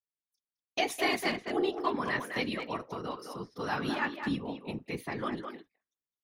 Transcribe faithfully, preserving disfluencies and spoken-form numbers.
Este es el único monasterio ortodoxo todavía activo en Tesalónica.